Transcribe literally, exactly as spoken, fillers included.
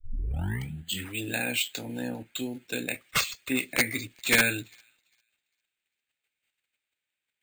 du village tournait autour de l'activité agricole.